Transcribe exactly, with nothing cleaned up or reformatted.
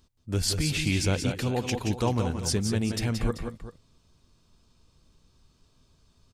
The species are ecological dominants in many temperate